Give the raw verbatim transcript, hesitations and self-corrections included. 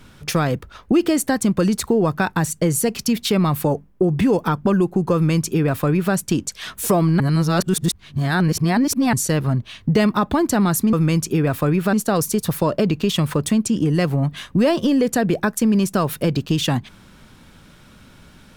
tribe. Wike start in political waka as executive chairman for Obio Akpo local government area for Rivers State from seven. Them appoint him as government area for Rivers Minister of State for Education for twenty eleven, where he later be acting Minister of Education.